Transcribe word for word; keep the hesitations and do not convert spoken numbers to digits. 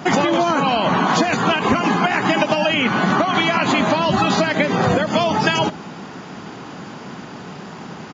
sixty-one. Chestnut comes back into the lead. Kobayashi falls to second. They're both now.